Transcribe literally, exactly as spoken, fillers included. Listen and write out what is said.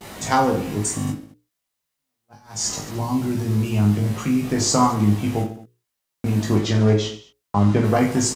Mentality. It's last longer than me. I'm going to create this song and people into a generation. I'm going to write this